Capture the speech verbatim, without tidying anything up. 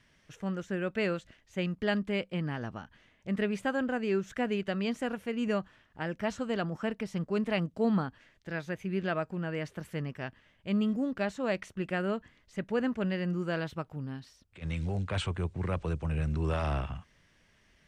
los fondos europeos se implante en Álava. Entrevistado en Radio Euskadi, también se ha referido al caso de la mujer que se encuentra en coma tras recibir la vacuna de AstraZeneca. En ningún caso, ha explicado, se pueden poner en duda las vacunas. Que en ningún caso que ocurra puede poner en duda